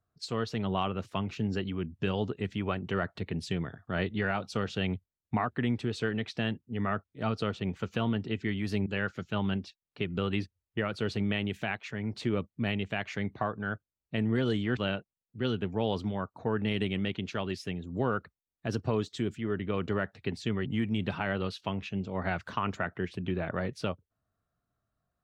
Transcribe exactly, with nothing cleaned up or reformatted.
outsourcing a lot of the functions that you would build if you went direct to consumer, right? You're outsourcing marketing to a certain extent. You're mar- outsourcing fulfillment if you're using their fulfillment capabilities. You're outsourcing manufacturing to a manufacturing partner. And really, you're the, really the role is more coordinating and making sure all these things work, as opposed to if you were to go direct to consumer, you'd need to hire those functions or have contractors to do that, right? So